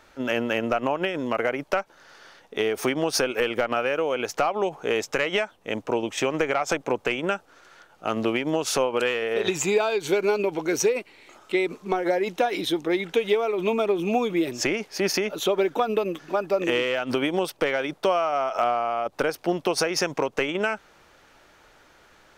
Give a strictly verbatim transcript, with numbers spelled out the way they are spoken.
En, en Danone, en Margarita, eh, fuimos el, el ganadero, el establo, eh, estrella en producción de grasa y proteína. Anduvimos sobre... Felicidades, Fernando, porque sé que Margarita y su proyecto lleva los números muy bien. Sí, sí, sí. ¿Sobre cuánto, cuánto anduvimos? Eh, anduvimos pegadito a, a tres punto seis en proteína.